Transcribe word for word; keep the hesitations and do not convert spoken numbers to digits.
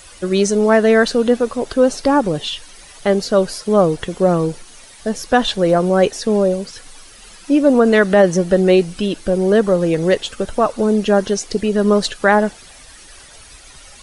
the reason why they are so difficult to establish, and so slow to grow, especially on light soils, even when their beds have been made deep and liberally enriched with what one judges to be the most gratifying